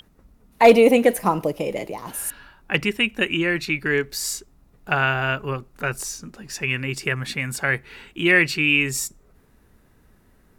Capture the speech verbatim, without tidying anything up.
I do think it's complicated, yes. I do think the E R G groups, uh, well, that's like saying an A T M machine, sorry. E R Gs